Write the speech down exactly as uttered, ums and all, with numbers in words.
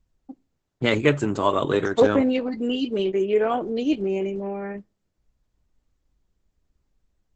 Yeah, he gets into all that later too. Hoping you would need me, but you don't need me anymore.